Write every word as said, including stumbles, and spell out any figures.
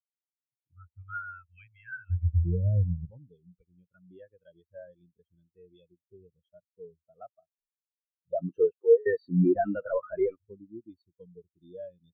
Una zona bohemia en la que se halla en el Bonde, un pequeño tranvía que atraviesa el impresionante viaducto de los Arcos da Lapa. Ya mucho después, Miranda trabajaría en Hollywood y se convertiría en